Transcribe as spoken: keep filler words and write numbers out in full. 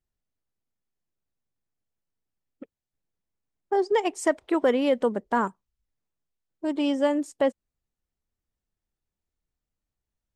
पर उसने एक्सेप्ट क्यों करी ये तो बता। Reason specific.